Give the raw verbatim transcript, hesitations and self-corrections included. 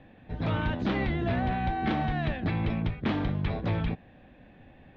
facile.